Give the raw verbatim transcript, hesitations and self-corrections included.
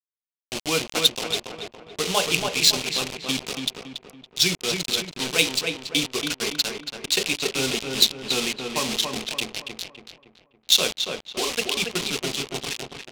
word possible, but it might even be something like an ebook. Zuber is a great ebook creator, particularly for early, early poems. So, what are the key principles of authorship?